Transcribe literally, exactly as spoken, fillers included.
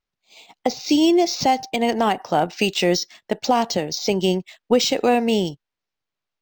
A scene set in a nightclub features the Platters singing "Wish It Were Me".